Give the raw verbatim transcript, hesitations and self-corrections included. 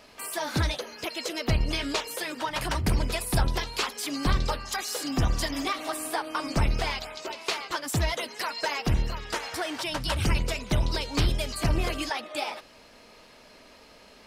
So honey, 백개 중에 백 내 몫을 원해. Come on, come on, get some. 나 같지만 어쩔 순 없잖아. What's up? I'm right back. 방금 sweater cut back. Plain Jane get hijacked. Don't like me, then tell me how you like that.